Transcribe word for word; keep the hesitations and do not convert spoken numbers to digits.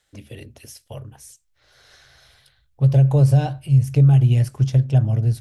diferentes formas. Otra cosa es que María escucha el clamor de